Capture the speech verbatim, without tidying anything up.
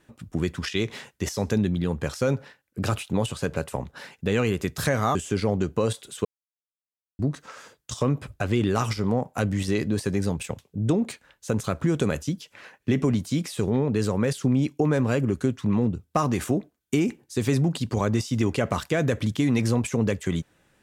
Vous pouvez toucher des centaines de millions de personnes gratuitement sur cette plateforme. D'ailleurs, il était très rare que ce genre de post soit Facebook. Trump avait largement abusé de cette exemption. Donc, ça ne sera plus automatique. Les politiques seront désormais soumis aux mêmes règles que tout le monde par défaut. Et c'est Facebook qui pourra décider au cas par cas d'appliquer une exemption d'actualité